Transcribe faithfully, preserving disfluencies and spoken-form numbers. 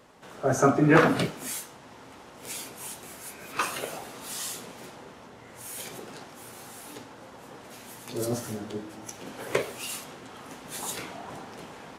Try something different. What else can I do?